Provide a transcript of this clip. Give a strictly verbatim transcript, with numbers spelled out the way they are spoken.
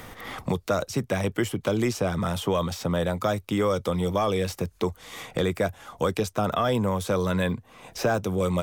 Mutta sitä ei pystytä lisäämään Suomessa. Meidän kaikki joet on jo valjastettu. Eli oikeastaan ainoa sellainen säätövoima